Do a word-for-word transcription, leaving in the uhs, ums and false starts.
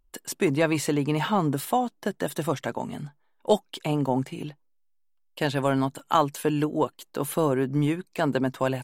spydde jag visserligen i handfatet efter första gången. Och en gång till. Kanske var det något allt för lågt och förutmjukande med toalett.